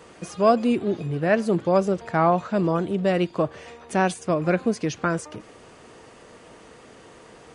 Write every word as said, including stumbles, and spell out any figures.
svodi u univerzum poznat kao Hamon Iberico, carstvo vrhunske španske